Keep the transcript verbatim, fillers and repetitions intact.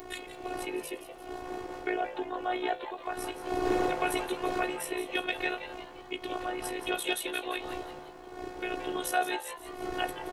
Sí, dice, pero a tu mamá y a tu papá sí. Capaz si tu papá dice, yo me quedo, y tu mamá dice, yo, yo sí me voy. Pero tú no sabes